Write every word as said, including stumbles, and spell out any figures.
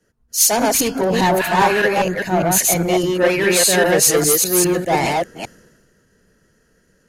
Some people have higher incomes and need greater services through the vet.